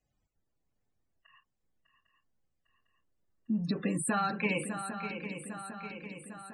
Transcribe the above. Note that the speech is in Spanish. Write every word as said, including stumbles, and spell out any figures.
Yo pensaba que...